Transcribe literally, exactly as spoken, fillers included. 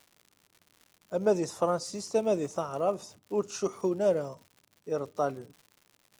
Ama di tefransist ama di taɛrabt ur ttcuḥḥun ara yiṛeṭṭalen.